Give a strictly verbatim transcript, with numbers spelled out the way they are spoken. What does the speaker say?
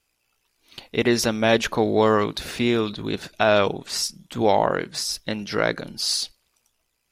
It is a magical world filled with elves, dwarves and dragons.